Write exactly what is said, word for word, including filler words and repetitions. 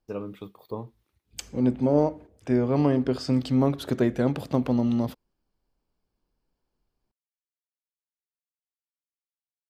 C'est la même chose pour toi? Honnêtement, t'es vraiment une personne qui me manque parce que t'as été important pendant mon enfance.